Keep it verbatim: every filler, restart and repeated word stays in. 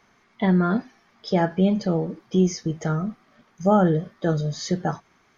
Emma, qui a bientôt dix-huit ans, vole dans un souterrain.